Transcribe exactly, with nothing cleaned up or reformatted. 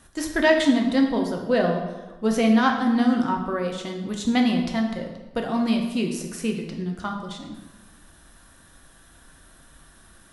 This production of dimples at will was a not unknown operation which many attempted, but only a few succeeded in accomplishing.